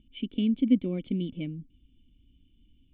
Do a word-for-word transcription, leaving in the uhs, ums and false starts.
She came to the door to meet him.